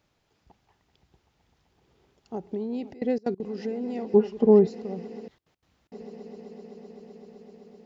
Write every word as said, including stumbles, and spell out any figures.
отмени перезагружение устройства